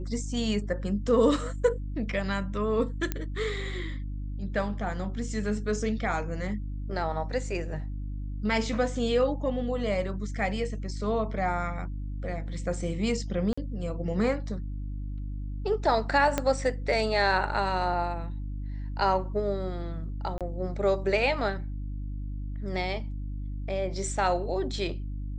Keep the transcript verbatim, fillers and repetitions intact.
eletricista, pintor, encanador. Então tá, não precisa dessa pessoa em casa, né? Não, não precisa. Mas, tipo assim, eu como mulher, eu buscaria essa pessoa pra, pra prestar serviço pra mim em algum momento? Então, caso você tenha ah, algum, algum problema, né, é, de saúde,